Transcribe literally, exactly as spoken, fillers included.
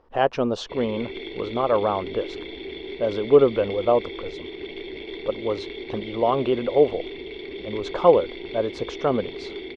patch on the screen was not a round disc, as it would have been without the prism, but was an elongated oval, and was colored at its extremities.